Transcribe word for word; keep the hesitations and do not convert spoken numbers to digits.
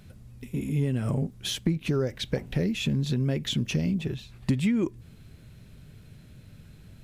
you know, speak your expectations and make some changes. Did you